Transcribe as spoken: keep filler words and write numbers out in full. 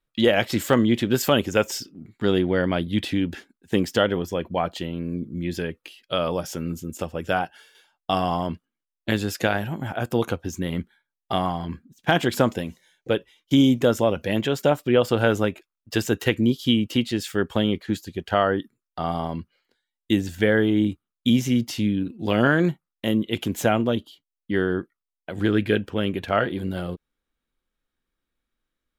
Yeah, actually from YouTube. This is funny because that's really where my YouTube thing started, was like watching music uh, lessons and stuff like that. Um, there's this guy, I don't I have to look up his name. Um, it's Patrick something, but he does a lot of banjo stuff, but he also has like just a technique he teaches for playing acoustic guitar um, is very easy to learn, and it can sound like you're really good playing guitar, even though